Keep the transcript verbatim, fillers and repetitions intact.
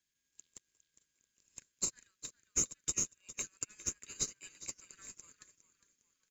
салют сколько килограмм риса или килограмм ваты